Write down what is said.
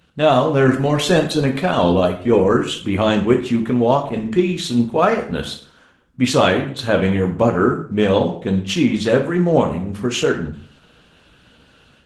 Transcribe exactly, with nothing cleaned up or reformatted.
Now there's more sense in a cow like yours, behind which you can walk in peace and quietness, besides having your butter, milk, and cheese every morning for certain.